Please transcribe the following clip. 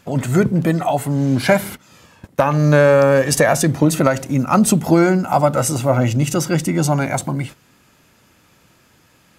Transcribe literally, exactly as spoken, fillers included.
und wütend bin auf den Chef, dann äh, ist der erste Impuls vielleicht, ihn anzubrüllen. Aber das ist wahrscheinlich nicht das Richtige, sondern erstmal mich